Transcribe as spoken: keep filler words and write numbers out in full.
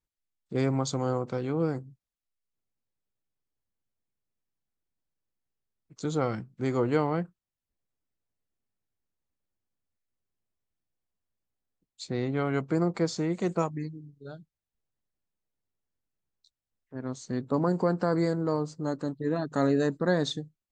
que ellos más o menos te ayuden. Tú sabes, digo yo, ¿eh? Sí, yo, yo opino que sí, que está bien, ¿verdad? Pero sí, toma en cuenta bien los, la cantidad, calidad y precio.